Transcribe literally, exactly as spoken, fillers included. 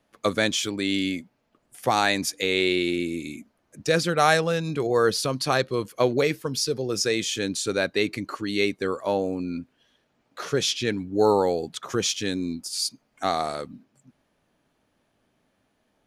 eventually finds a desert island or some type of away from civilization so that they can create their own Christian world, Christian uh,